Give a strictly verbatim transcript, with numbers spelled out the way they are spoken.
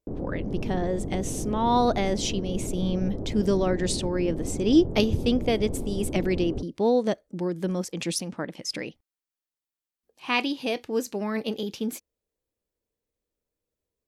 important, because as small as she may seem to the larger story of the city, I think that it's these everyday people that were the most interesting part of history. Hattie Hipp was born in eighteen